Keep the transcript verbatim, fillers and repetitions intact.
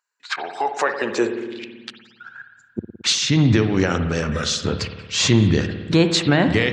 Çok fakir. Şimdi uyanmaya başladım. Şimdi. Geç mi? Geç.